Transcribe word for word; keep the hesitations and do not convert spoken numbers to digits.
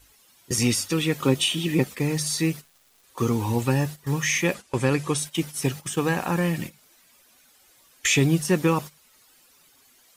Zjistil, že klečí v jakési kruhové ploše o velikosti cirkusové arény. Pšenice byla